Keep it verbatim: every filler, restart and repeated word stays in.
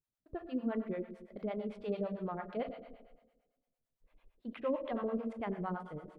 A few hundreds, then he stayed on the market. He groped among his canvases,